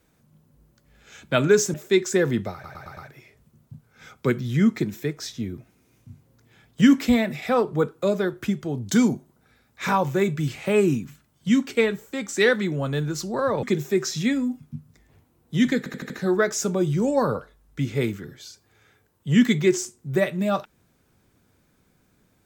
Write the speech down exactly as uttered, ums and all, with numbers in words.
Now listen, fix everybody, but you can fix you. You can't help what other people do, how they behave. You can't fix everyone in this world. You can fix you. You could c- c- correct some of your behaviors. You could get that nailed.